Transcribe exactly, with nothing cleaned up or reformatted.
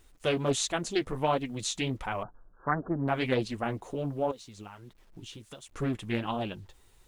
Though most scantily provided with steam power, Franklin navigated round Cornwallis's Land, which he thus proved to be an island.